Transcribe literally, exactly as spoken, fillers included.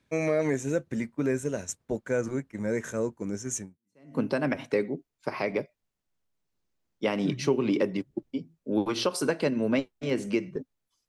No mames, esa película es de las pocas, güey, que me ha dejado con ese sentido. كنت انا محتاجه في حاجه، يعني شغلي يأديه لي، والشخص ده كان مميز جدا.